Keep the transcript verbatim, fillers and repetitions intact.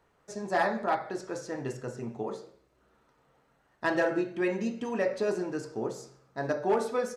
Since I am practice question discussing course, and there will be twenty-two lectures in this course, and the course will